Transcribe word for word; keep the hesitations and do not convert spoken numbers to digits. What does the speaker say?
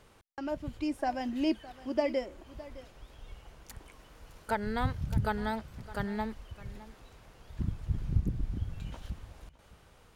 Number fifty-seven. Lip. உதடு. கண்ணம் கண்ணம் கண்ணம்